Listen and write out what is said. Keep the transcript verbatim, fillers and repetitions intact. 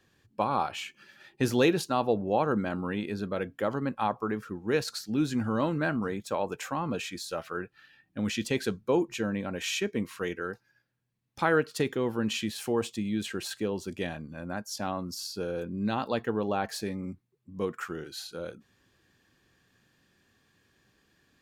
Bosch. His latest novel, Water Memory, is about a government operative who risks losing her own memory to all the trauma she suffered. And when she takes a boat journey on a shipping freighter, pirates take over and she's forced to use her skills again. And that sounds uh, not like a relaxing boat cruise. Uh,